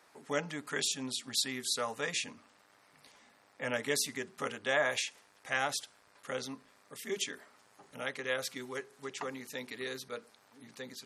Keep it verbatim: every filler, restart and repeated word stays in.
when do Christians receive salvation? And I guess you could put a dash, past, present, or future. And I could ask you what, which one you think it is, but you think it's